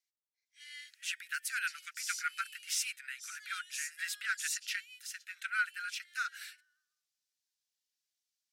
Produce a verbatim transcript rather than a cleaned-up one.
Precipitazioni hanno colpito gran parte di Sydney con le piogge, le spiagge settentrionali della città.